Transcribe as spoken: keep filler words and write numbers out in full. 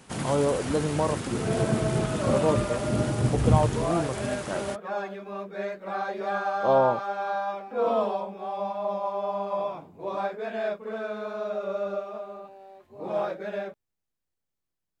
اه لازم مرة في درجات، ممكن اقعد شهور ما فيش عادي. اه